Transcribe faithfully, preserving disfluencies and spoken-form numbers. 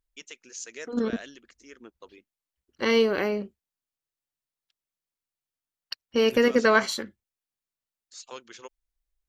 نيتك للسجاير مم. بتبقى اقل بكتير من الطبيعي. ايوه ايوه، هي كده انت كده مثلا وحشة. صحابك بيشربوا